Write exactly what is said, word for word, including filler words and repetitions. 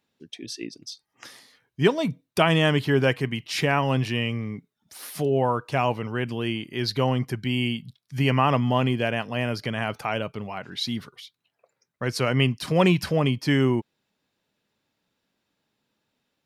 or two seasons. The only dynamic here that could be challenging for Calvin Ridley is going to be the amount of money that Atlanta is going to have tied up in wide receivers. Right. So, I mean, twenty twenty-two,